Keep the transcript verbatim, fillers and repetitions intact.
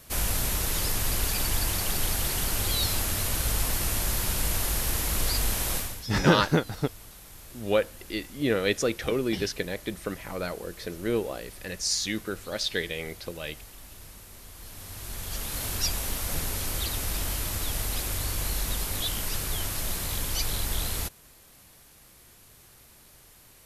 Not what it, you know, it's like totally disconnected from how that works in real life, and it's super frustrating to like